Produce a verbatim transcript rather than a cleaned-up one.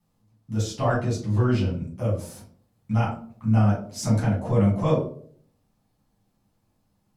the starkest version of not, not some kind of quote unquote